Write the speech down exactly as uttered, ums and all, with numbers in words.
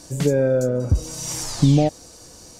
The more